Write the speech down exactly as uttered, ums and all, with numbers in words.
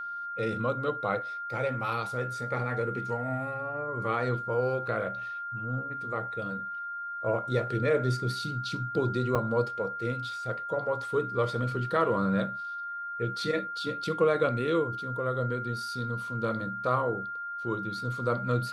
É irmão do meu pai. Cara, é massa. Aí sentava na garupa e vão, vai, eu vou, cara. Muito bacana. Ó, e a primeira vez que eu senti o poder de uma moto potente, sabe qual moto foi? Lógico, também foi de carona, né? Eu tinha, tinha, tinha um colega meu, tinha um colega meu do ensino fundamental, foi do ensino fundamental,